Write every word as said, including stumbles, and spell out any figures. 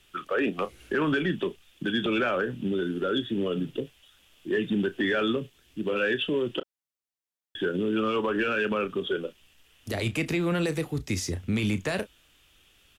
del país, ¿no? Es un delito, delito grave, un gravísimo delito, y hay que investigarlo, y para eso está... ¿no? Yo no veo para qué van a llamar al COSENA. Ya, ¿y qué tribunales de justicia? ¿Militar